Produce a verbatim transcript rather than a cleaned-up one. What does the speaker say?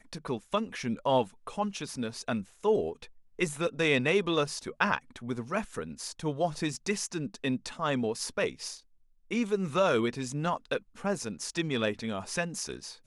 practical function of consciousness and thought is that they enable us to act with reference to what is distant in time or space, even though it is not at present stimulating our senses.